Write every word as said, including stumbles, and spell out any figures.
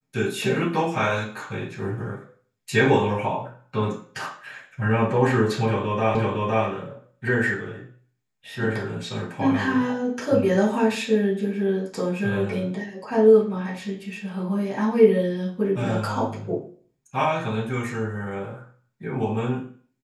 对，其实都还可以，就是结果都是好的，都反正都是从小到大，从小到大的认识的，是的。认识的算是那朋友也好。他特别嗯的话是就是总是给你呃带来快乐吗？还是就是很会安慰人，或者比较靠呃，谱？他可能就是因为我们。